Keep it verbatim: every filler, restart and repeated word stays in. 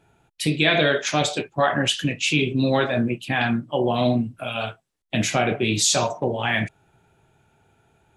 together, trusted partners can achieve more than we can alone uh, and try to be self-reliant.